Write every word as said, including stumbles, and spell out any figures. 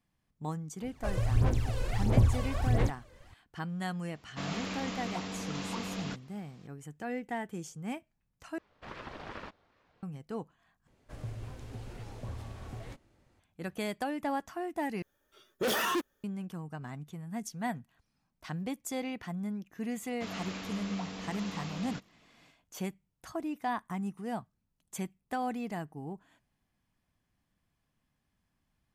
먼지를 떨다, 단백질을 떨다, 밤나무의 밤을 떨다 같이 쓸 수 있는데 여기서 떨다 대신에 털 사용해도 이렇게 떨다와 털다를 있는 경우가 많기는 하지만 담뱃재를 받는 그릇을 가리키는 다른 단어는 잿털이가 아니고요. 잿떨이라고